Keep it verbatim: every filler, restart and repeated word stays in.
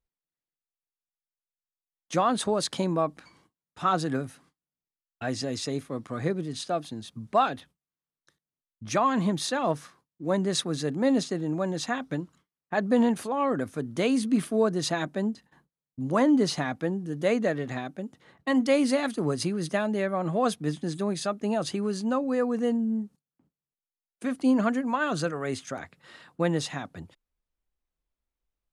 John's horse came up positive, as I say, for a prohibited substance. But John himself, when this was administered and when this happened, had been in Florida for days before this happened, when this happened, the day that it happened, and days afterwards. He was down there on horse business doing something else. He was nowhere within fifteen hundred miles of the racetrack when this happened.